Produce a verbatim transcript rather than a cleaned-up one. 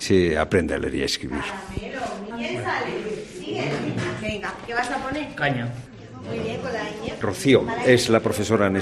se aprende a leer y a escribir. Venga, ¿qué vas a poner? Caña. Muy bien, con la ñ. Rocío es la profesora